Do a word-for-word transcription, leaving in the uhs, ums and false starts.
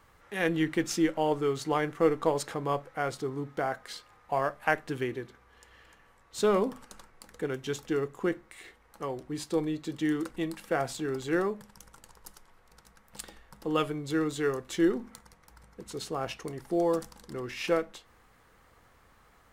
And you could see all those line protocols come up as the loopbacks are activated. So I'm going to just do a quick, oh, we still need to do int fast zero zero, eleven zero zero two, it's a slash twenty-four, no shut,